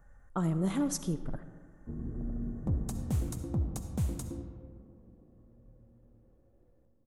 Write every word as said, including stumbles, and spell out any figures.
I am the housekeeper.